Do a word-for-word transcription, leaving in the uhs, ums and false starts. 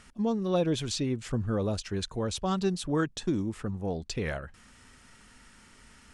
Among the letters received from her illustrious correspondents were two from Voltaire.